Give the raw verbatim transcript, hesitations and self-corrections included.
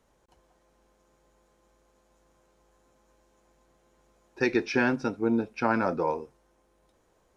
Take a chance and win a China doll.